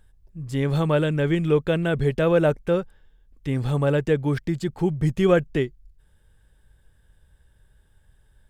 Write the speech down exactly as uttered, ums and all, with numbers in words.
जेव्हा मला नवीन लोकांना भेटावं लागतं तेव्हा मला त्या गोष्टीची खूप भीती वाटते.